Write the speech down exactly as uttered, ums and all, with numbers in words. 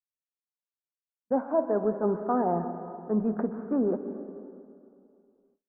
The heather was on fire, and you could see it.